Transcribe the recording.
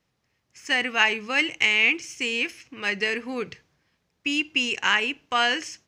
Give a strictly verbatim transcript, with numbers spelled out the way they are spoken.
survival and safe motherhood, P P I pulse